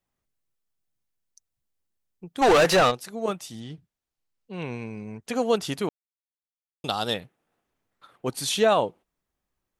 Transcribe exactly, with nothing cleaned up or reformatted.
对我来讲，这个问题，嗯，这个问题对我不难诶，我只需要